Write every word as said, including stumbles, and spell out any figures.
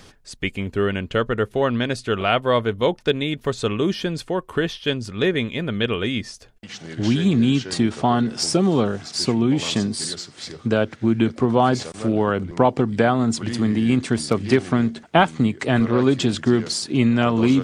Speaking through an interpreter, Foreign Minister Lavrov evoked the need for solutions for Christians living in the Middle East. We need to find similar solutions that would provide for a proper balance between the interests of different ethnic and religious groups in uh, living